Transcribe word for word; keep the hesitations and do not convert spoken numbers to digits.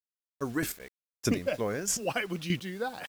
horrific to the employers. Why would you do that?